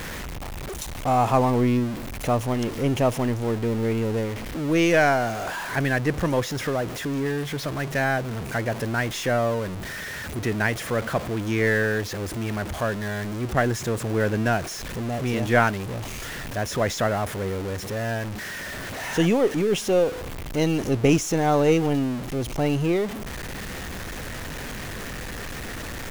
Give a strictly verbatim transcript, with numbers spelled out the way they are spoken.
Uh, how long were you California in California for doing radio there? We, uh, I mean, I did promotions for like two years or something like that. And I got the night show, and we did nights for a couple years. It was me and my partner, and you probably listened to us when we were the Nuts. The Nuts me yeah. and Johnny. Yeah. That's who I started off radio with. And so you were you were still in based in L A when it was playing here?